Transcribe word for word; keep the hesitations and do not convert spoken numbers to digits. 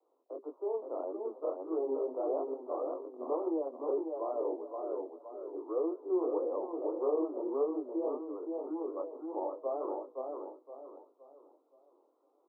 At the same time, the subterranean diaphragm, the ammoniac-based bioreactor, it rose to a whale and rose and rose again to a stream like a small siren.